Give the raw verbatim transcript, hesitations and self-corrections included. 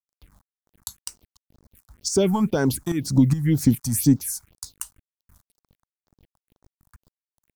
seven times eight go give you fifty-six.